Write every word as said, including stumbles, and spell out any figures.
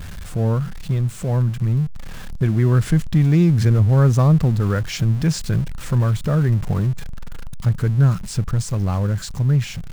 for he informed me that we were fifty leagues in a horizontal direction distant from our starting point, I could not suppress a loud exclamation.